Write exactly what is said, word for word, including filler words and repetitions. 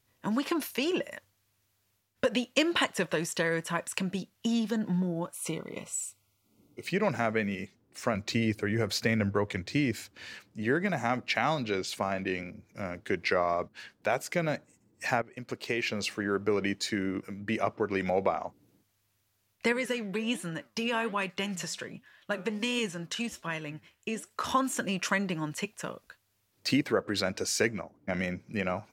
and we can feel it. But the impact of those stereotypes can be even more serious. If you don't have any front teeth or you have stained and broken teeth, you're going to have challenges finding a good job. That's going to have implications for your ability to be upwardly mobile. There is a reason that D I Y dentistry, like veneers and tooth filing, is constantly trending on TikTok. Teeth represent a signal. I mean, you know,